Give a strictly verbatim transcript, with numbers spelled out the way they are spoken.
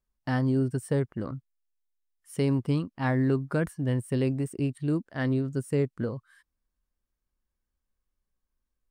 and use the set flow. Same thing, add loop cuts, then select this each loop and use the set flow.